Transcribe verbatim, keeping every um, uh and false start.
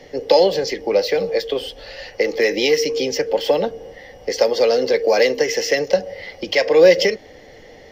todos en circulación, estos entre diez y quince por zona, estamos hablando entre cuarenta y sesenta, y que aprovechen